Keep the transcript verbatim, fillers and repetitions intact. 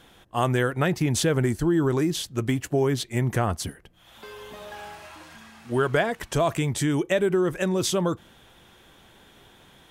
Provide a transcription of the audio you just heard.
on their nineteen seventy-three release, The Beach Boys in Concert. We're back talking to editor of Endless Summer,